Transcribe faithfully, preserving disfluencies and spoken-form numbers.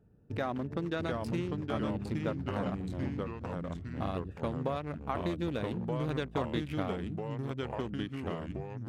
কে আমন্ত্রণ জানাচ্ছি আমি সিদ্ধার্থ ধারা। আজ সোমবার আটই জুলাই দুই হাজার চব্বিশ সাল।